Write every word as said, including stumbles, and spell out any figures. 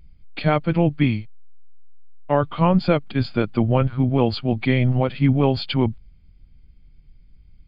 Capital B. Our concept is that the one who wills will gain what he wills to obtain.